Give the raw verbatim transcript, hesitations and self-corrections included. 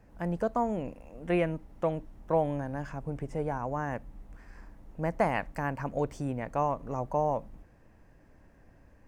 อันนี้ก็ต้องเรียนตรงๆนะคะคุณพิชยาว่าแม้แต่การทำ โอ ที เนี่ยก็เราก็